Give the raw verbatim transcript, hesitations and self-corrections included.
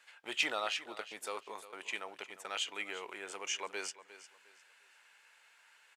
većina naših utakmica, odnosno većina utakmica naše lige je završila bez